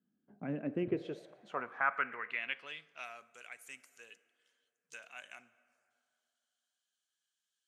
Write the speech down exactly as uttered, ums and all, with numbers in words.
I, I think it's just sort of happened organically, uh, but I think that, that I, I'm